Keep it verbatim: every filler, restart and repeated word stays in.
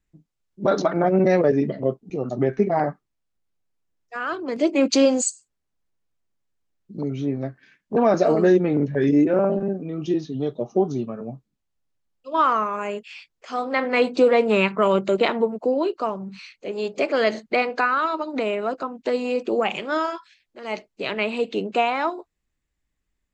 bạn bạn đang nghe bài gì, bạn có kiểu đặc biệt thích ai không? Có, mình thích New Jeans. New Jeans á. Nhưng mà dạo gần Ừ, đây mình thấy ờ, New Jeans hình như có phốt gì mà đúng không? đúng rồi. Hơn năm nay chưa ra nhạc rồi từ cái album cuối, còn tại vì chắc là đang có vấn đề với công ty chủ quản á, nên là dạo này hay kiện cáo.